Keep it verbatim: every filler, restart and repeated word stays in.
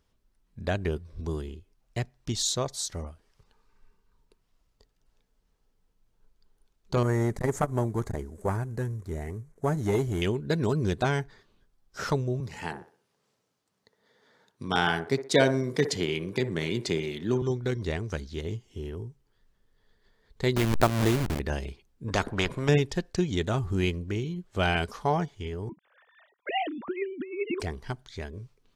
đã được mười episodes rồi. Tôi thấy pháp môn của thầy quá đơn giản, quá dễ hiểu đến nỗi người ta không muốn hành. Mà cái chân, cái thiện, cái mỹ thì luôn luôn đơn giản và dễ hiểu. Thế nhưng tâm lý người đời đặc biệt mê thích thứ gì đó huyền bí và khó hiểu, càng hấp dẫn.